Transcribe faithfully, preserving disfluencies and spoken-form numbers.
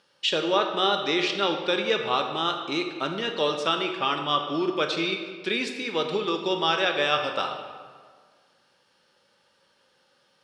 શરૂઆતમાં દેશના ઉત્તરીય ભાગમાં એક અન્ય કોલસાની ખાણમાં પૂર પછી ત્રીસથી વધુ લોકો માર્યા ગયા હતા.